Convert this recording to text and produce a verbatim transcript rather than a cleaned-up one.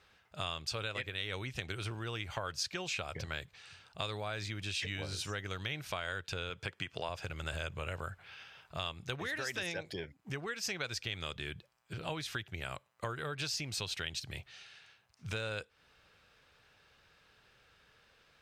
Um, so it had like it, an A O E thing, but it was a really hard skill shot yeah. to make. Otherwise, you would just it use was. regular main fire to pick people off, hit them in the head, whatever. Um, the it's weirdest thing, deceptive. the weirdest thing about this game, though, dude, it always freaked me out, or or just seems so strange to me. The